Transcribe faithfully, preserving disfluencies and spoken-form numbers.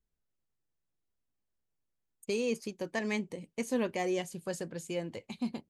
Sí, sí, totalmente. Eso es lo que haría si fuese presidente.